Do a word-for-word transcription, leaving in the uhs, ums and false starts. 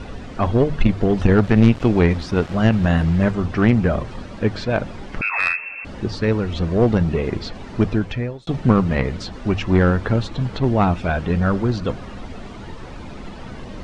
A whole people there beneath the waves that landman never dreamed of, except the sailors of olden days, with their tales of mermaids, which we are accustomed to laugh at in our wisdom.